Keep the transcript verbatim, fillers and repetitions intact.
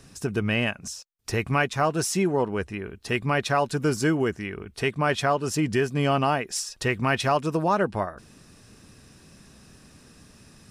of demands. Take my child to SeaWorld with you. Take my child to the zoo with you. Take my child to see Disney on Ice. Take my child to the water park.